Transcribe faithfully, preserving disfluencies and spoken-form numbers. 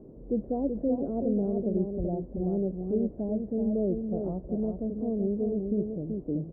The drivetrain automatically selects one of three drivetrain modes for optimal performance and efficiency.